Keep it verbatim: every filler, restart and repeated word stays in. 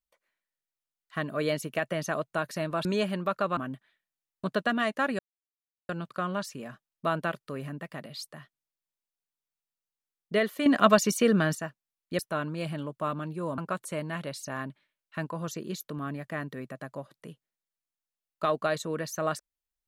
Hän ojensi kätensä ottaakseen vasta miehen vakavamman, mutta tämä ei tarjonnutkaan lasia, vaan tarttui häntä kädestä. Delphine avasi silmänsä ja staan miehen lupaaman juoman katseen nähdessään hän kohosi istumaan ja kääntyi tätä kohti. Kaukaisuudessa laski